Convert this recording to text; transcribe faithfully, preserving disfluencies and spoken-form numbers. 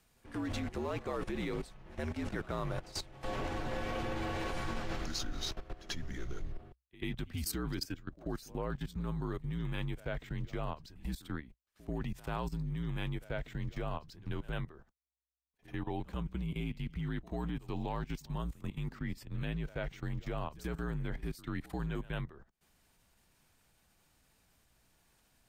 Encourage you to like our videos and give your comments. This is T B N N. A D P Services reports largest number of new manufacturing jobs in history, forty thousand new manufacturing jobs in November. Payroll company A D P reported the largest monthly increase in manufacturing jobs ever in their history for November.